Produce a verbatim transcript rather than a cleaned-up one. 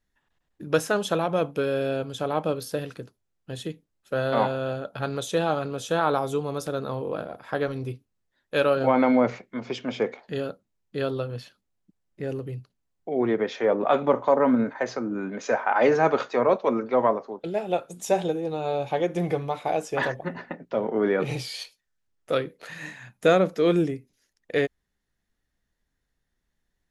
بس انا مش هلعبها ب... مش هلعبها بالسهل كده. ماشي، اه، فهنمشيها هنمشيها على عزومة مثلا او حاجة من دي. ايه رأيك؟ وانا موافق، مفيش مشاكل. ي... يلا يا باشا، يلا بينا. قول يا باشا، يلا. اكبر قارة من حيث المساحة، عايزها باختيارات ولا تجاوب على طول؟ لا لا، سهلة دي، انا الحاجات دي مجمعها اسيا طبعا. طب قول يلا. ماشي. طيب، تعرف تقول لي